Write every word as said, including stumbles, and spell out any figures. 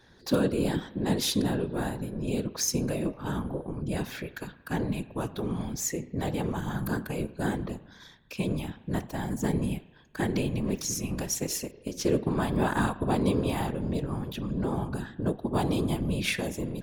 Victoria National Park niyo erikusingayo obuhango omuri Africa kandi neekwata omu nsi nari amahanga nka Uganda, Kenya na Tanzania kandi einemu ekizinga sese ekirikumanywa ahakuba n'emyaro mirungi munonga n'okuba n'enyamaishwa z'emitwe.